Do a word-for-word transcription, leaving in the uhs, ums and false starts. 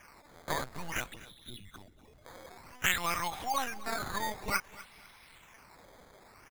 Honduras cinco. Pero arrojó al Mar Rojo